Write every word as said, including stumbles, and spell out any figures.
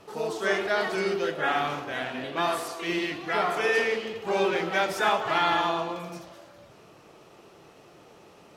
Fall straight down to the ground, and he must be grounding, pulling them southbound.